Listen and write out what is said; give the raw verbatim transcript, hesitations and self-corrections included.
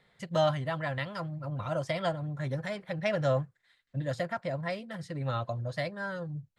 shipper thì đó, ông ra nắng ông ông mở độ sáng lên ông thì vẫn thấy thấy bình thường. Còn đi độ sáng thấp thì ông thấy nó sẽ bị mờ, còn độ sáng nó